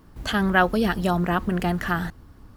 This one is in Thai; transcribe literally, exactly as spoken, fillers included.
ทางเราก็อยากยอมรับเหมือนกันค่ะ